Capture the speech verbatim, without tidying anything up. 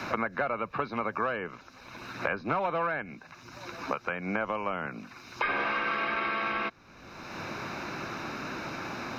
in the gut of the prison of the grave. There's no other end, but they never learn.